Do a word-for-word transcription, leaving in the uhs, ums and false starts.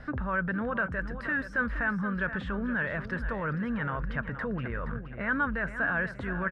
Trump har benådat ettusen femhundra personer efter stormningen av Kapitolium. En av dessa är Stuart